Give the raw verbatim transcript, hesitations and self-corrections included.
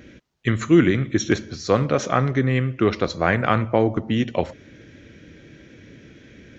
Im Frühling ist es besonders angenehm, durch das Weinanbaugebiet auf